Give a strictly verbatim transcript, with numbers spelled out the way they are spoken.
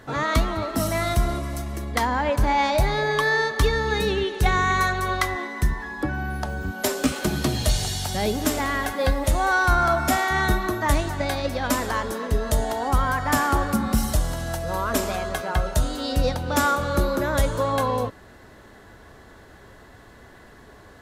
ăn năn lời thề ước dưới trăng. Tình là tình cô đơn tay tê do lạnh mùa đông, ngọn đèn cầu chiếc bóng nơi cô